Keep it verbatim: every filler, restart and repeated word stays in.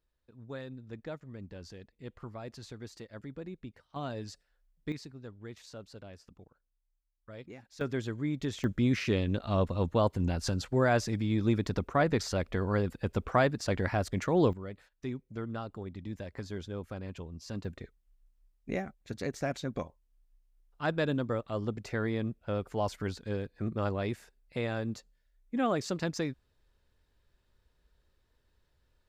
When the government does it, it provides a service to everybody because basically the rich subsidize the poor, right? Yeah. So there's a redistribution of, of wealth in that sense. Whereas if you leave it to the private sector, or if, if the private sector has control over it, they, they're not going to do that because there's no financial incentive to. Yeah, it's, it's that simple. I've met a number of uh, libertarian uh, philosophers uh, in my life. And, you know, like sometimes they,